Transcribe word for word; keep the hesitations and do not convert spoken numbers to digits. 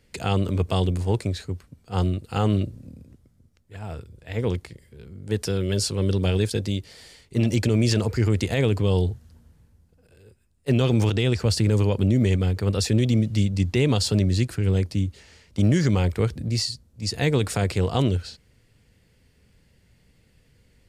aan een bepaalde bevolkingsgroep. Aan, aan ja, eigenlijk witte mensen van middelbare leeftijd die in een economie zijn opgegroeid die eigenlijk wel enorm voordelig was tegenover wat we nu meemaken. Want als je nu die, die, die thema's van die muziek vergelijkt die, die nu gemaakt wordt, die is, die is eigenlijk vaak heel anders.